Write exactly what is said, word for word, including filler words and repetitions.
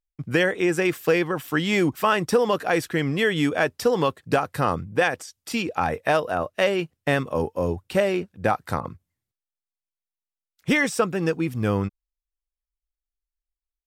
There is a flavor for you. Find Tillamook ice cream near you at Tillamook dot com. That's T I L L A M O O K dot com. Here's something that we've known